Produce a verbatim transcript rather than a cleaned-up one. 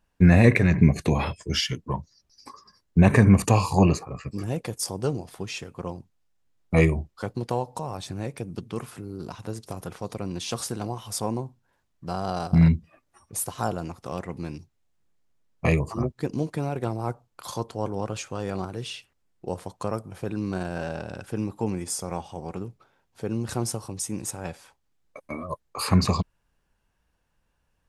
النهاية كانت مفتوحة في وش إجرام. النهاية كانت مفتوحة خالص على فكرة. النهاية كانت صادمة في وش إجرام. أيوه. كانت متوقعة عشان هي كانت بتدور في الأحداث بتاعة الفترة إن الشخص اللي معاه حصانة ده امم. استحالة إنك تقرب منه. أيوه فعلا. ممكن ممكن أرجع معاك خطوة لورا شوية معلش، وأفكرك بفيلم آه، فيلم كوميدي الصراحة برضو، فيلم خمسة وخمسين إسعاف. خمسة وخمسين